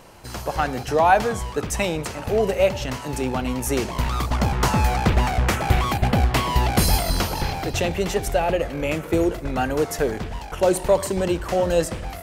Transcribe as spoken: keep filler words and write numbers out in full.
behind the drivers, the teams and all the action in D one N Z. The championship started at Manfield Manawatu. Close proximity corners,